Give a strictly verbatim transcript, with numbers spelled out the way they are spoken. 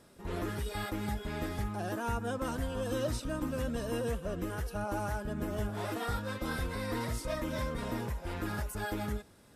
ራበባንሽ ለምለም እናት ዓለም ራበባንሽ ለምለም እናት ዓለም